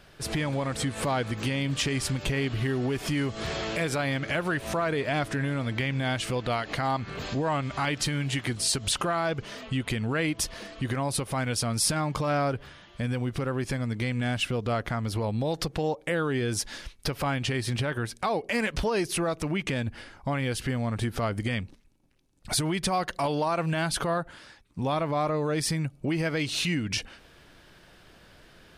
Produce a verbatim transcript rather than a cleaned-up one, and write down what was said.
E S P N one oh two point five The Game. Chase McCabe here with you, as I am every Friday afternoon on the game nashville dot com. We're on iTunes. You can subscribe. You can rate. You can also find us on SoundCloud. And then we put everything on the game nashville dot com as well. Multiple areas to find Chasing Checkers. Oh, and it plays throughout the weekend on E S P N one oh two point five The Game. So we talk a lot of NASCAR, a lot of auto racing. We have a huge